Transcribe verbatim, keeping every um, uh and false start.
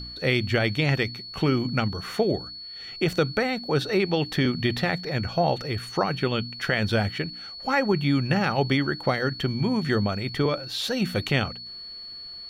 A gigantic clue number four. If the bank was able to detect and halt a fraudulent transaction, why would you now be required to move your money to a safe account?